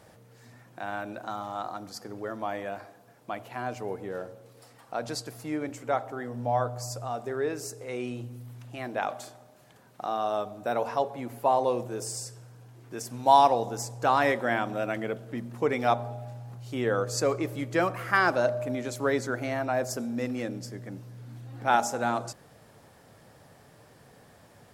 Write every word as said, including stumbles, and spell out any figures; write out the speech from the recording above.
And uh, I'm just going to wear my uh, my casual here. Uh, just a few introductory remarks. Uh, there is a handout um, that'll help you follow this this model, this diagram that I'm going to be putting up here. So if you don't have it, can you just raise your hand? I have some minions who can pass it out.